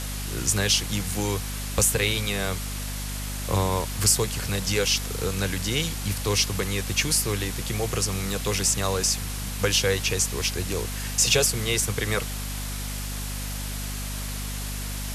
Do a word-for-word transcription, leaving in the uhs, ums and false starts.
знаешь, и в построение э, высоких надежд на людей, и в то, чтобы они это чувствовали, и таким образом у меня тоже снялась большая часть того, что я делаю. Сейчас у меня есть, например,